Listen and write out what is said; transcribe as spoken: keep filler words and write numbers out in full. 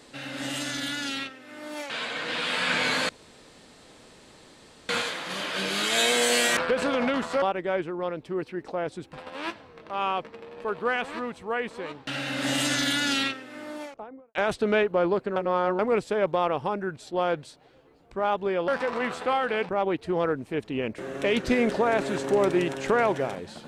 This is a new set. A lot of guys are running two or three classes uh, for grassroots racing. I'm going to estimate by looking around, I'm going to say about one hundred sleds, probably a circuit we've started, probably two hundred fifty entries. eighteen classes for the trail guys.